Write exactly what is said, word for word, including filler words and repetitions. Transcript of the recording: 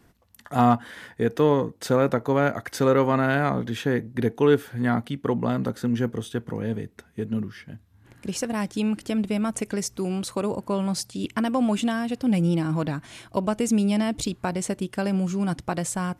A je to celé takové akcelerované a když je kdekoliv nějaký problém, tak se může prostě projevit jednoduše. Když se vrátím k těm dvěma cyklistům shodou okolností, anebo možná, že to není náhoda. Oba ty zmíněné případy se týkaly mužů nad padesát